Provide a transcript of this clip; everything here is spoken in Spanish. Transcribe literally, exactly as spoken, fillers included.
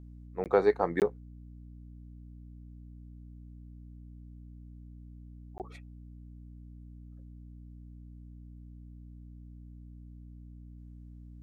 Nunca se cambió. Uy,